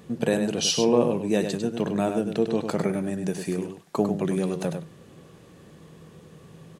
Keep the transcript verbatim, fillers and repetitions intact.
emprendre sola el viatge de tornada amb tot el carregament de fil que omplia la tarda.